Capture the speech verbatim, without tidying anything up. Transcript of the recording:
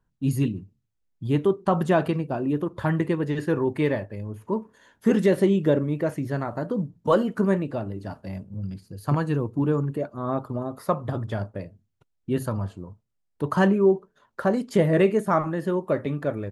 Easily. ये तो तब जाके निकालिए, तो ठंड के वजह से रोके रहते हैं उसको। फिर जैसे ही गर्मी का सीजन आता है तो बल्क में निकाले जाते हैं ऊन इससे, समझ रहे हो, पूरे उनके आंख वाँख सब ढक जाते हैं, ये समझ लो। तो खाली वो, खाली चेहरे के सामने से वो कटिंग कर लेते